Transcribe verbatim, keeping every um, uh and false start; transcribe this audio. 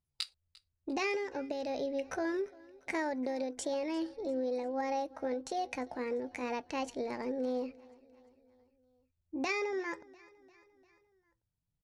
Dano obedo i wi kom ka ododo tyene i wi lawote kun tye ka kwano karatac lok angec. Dano ma